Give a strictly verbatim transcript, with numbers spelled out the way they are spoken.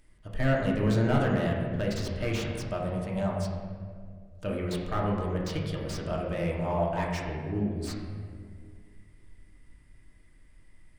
Apparently there was another man who placed his patience above anything else, though he was probably meticulous about obeying all actual rules.